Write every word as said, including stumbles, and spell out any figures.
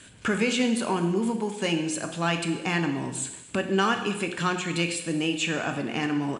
Provisions on movable things apply to animals, but not if it contradicts the nature of an animal